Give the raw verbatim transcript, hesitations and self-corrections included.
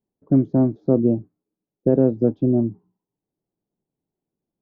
Zamknąłem sam w sobie. Teraz zaczynam.